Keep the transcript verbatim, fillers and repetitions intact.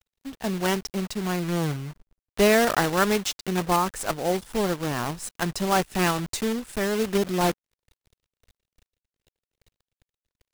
and went into my room. There I rummaged in a box of old photographs until I found two fairly good light